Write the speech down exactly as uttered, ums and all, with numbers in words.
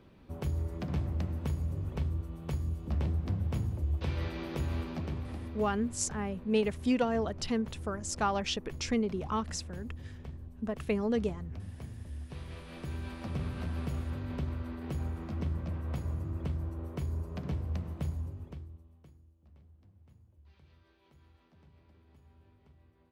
Once, I made a futile attempt for a scholarship at Trinity, Oxford, but failed again.